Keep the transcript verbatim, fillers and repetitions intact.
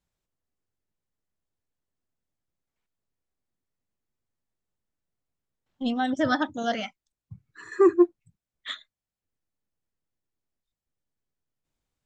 Minimal bisa masak telur ya.